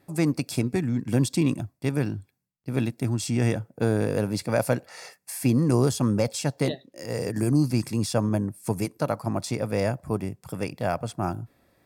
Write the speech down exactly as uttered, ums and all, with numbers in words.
vente kæmpe lønstigninger. Det er vel, det er vel lidt det, hun siger her. Øh, eller vi skal i hvert fald finde noget, som matcher den ja. øh, lønudvikling, som man forventer, der kommer til at være på det private arbejdsmarked.